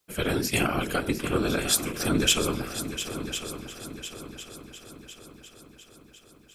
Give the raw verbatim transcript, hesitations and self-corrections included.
Referencia al capítulo de la destrucción de Sodoma.